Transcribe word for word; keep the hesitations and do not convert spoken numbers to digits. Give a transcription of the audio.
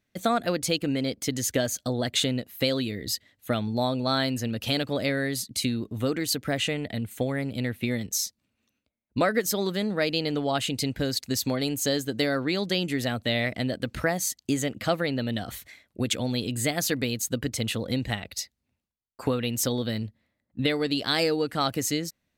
I thought I would take a minute to discuss election failures, from long lines and mechanical errors to voter suppression and foreign interference. Margaret Sullivan, writing in the Washington Post this morning, says that there are real dangers out there and that the press isn't covering them enough, which only exacerbates the potential impact. Quoting Sullivan, "There were the Iowa caucuses,